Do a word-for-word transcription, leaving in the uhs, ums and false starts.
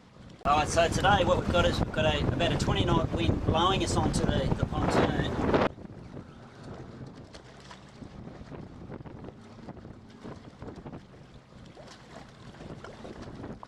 Alright, so today what we've got is we've got a, about a twenty knot wind blowing us onto the, the pontoon.